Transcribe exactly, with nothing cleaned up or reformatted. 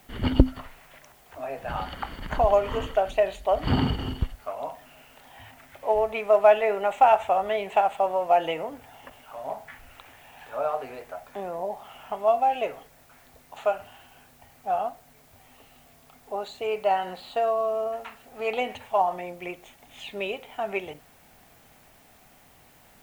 Vad heter han? Carl Gustav Sällström. Ja. Och de var vallon och farfar. Min farfar var vallon. Ja, det har jag aldrig vetat. Jo, han var vallon. För, ja. Och sedan så ville inte far min bli smed. Han ville